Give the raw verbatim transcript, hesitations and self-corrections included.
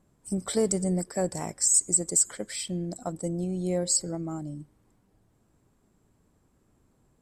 Included in the codex is a description of the New Year ceremony.